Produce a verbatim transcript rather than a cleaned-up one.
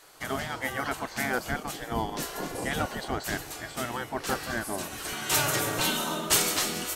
Que no diga que yo le forcé a hacerlo, sino que él lo quiso hacer. Eso es lo más importante de todo.